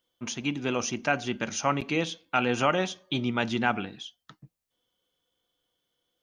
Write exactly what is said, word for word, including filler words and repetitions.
Han aconseguit velocitats hipersòniques aleshores inimaginables.